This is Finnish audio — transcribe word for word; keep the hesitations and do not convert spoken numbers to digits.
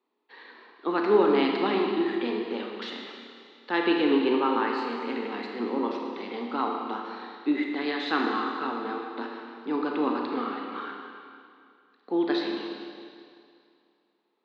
ovat luoneet vain yhden teoksen, tai pikemminkin valaiseet erilaisten olosuhteiden kautta yhtä ja samaa kauneutta, jonka tuovat maailmaan. Kultaseni.